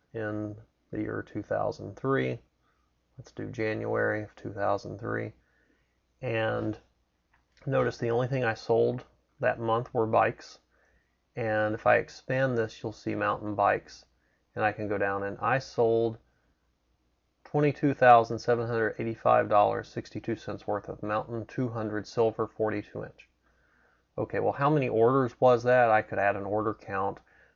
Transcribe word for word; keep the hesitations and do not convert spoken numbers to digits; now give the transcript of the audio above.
in the year two thousand three. Let's do January of two thousand three. And notice the only thing I sold that month were bikes. And if I expand this, you'll see mountain bikes. And I can go down, and I sold twenty-two thousand seven hundred eighty-five dollars and sixty-two cents worth of Mountain two hundred silver forty-two inch. Okay, well, how many orders was that? I could add an order count,